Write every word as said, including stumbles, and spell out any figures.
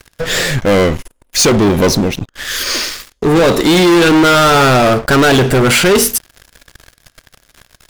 все было возможно. Вот, и на канале тэ вэ шесть